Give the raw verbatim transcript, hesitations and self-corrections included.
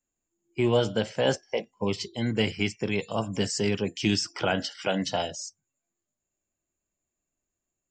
He was the first head coach in the history of the Syracuse Crunch franchise.